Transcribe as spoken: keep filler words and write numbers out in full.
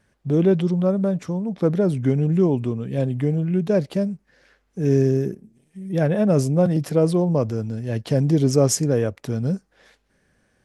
Böyle durumların ben çoğunlukla biraz gönüllü olduğunu, yani gönüllü derken e, yani en azından itirazı olmadığını, yani kendi rızasıyla yaptığını